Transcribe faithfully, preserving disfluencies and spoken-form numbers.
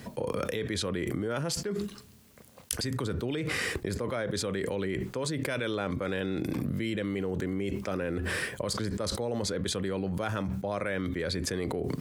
episodi myöhästyi. Sitten kun se tuli, niin se toka episodi oli tosi kädenlämpöinen, viiden minuutin mittainen. Olisiko sitten taas kolmas episodi ollut vähän parempi ja sitten se niinku